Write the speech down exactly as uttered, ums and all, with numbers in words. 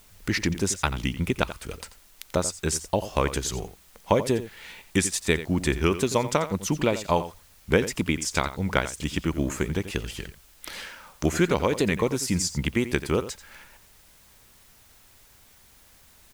bestimmtes Anliegen gedacht wird. Das ist auch heute so. Heute ist der Gute-Hirte-Sonntag und zugleich auch Weltgebetstag um geistliche Berufe in der Kirche. Wofür da heute in den Gottesdiensten gebetet wird,